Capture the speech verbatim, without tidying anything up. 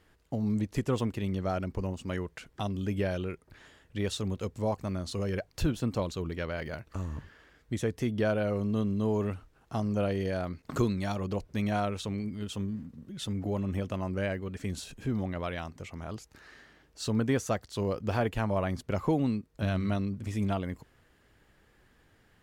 Om vi tittar oss omkring i världen på de som har gjort andliga eller resor mot uppvaknanden, så är det tusentals olika vägar. Mm. Vissa är tiggare och nunnor, andra är kungar och drottningar som, som, som går någon helt annan väg, och det finns hur många varianter som helst. Så med det sagt, så det här kan vara inspiration, eh, men det finns ingen anledning.